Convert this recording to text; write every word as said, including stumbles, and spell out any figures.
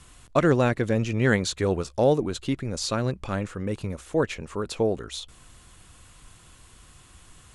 Utter lack of engineering skill was all that was keeping the Silent Pine from making a fortune for its holders.